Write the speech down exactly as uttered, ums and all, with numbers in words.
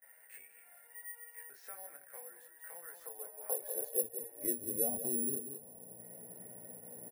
The Solomon Colors Color Select Pro system gives the operator